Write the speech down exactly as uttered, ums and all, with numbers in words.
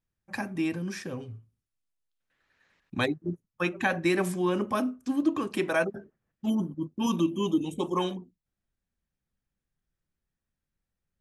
cadeira no chão. Mas foi cadeira voando pra tudo, quebrado tudo, tudo, tudo. Não sobrou um.